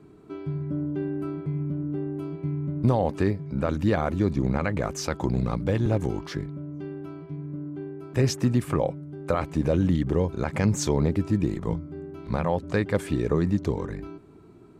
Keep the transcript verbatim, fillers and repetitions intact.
Note dal diario di una ragazza con una bella voce. Testi di Flo, tratti dal libro La canzone che ti devo, Marotta e Cafiero editore.